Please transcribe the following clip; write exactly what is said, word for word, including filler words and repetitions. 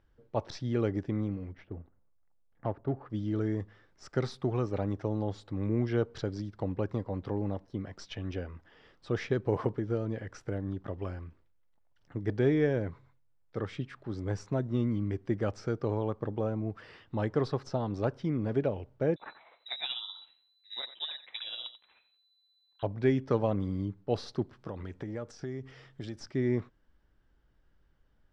patří legitimnímu účtu. A v tu chvíli skrz tuhle zranitelnost může převzít kompletně kontrolu nad tím exchangem, což je pochopitelně extrémní problém. Kde je trošičku znesnadnění mitigace tohohle problému, Microsoft sám zatím nevydal patch updateovaný postup pro mitigaci. Vždycky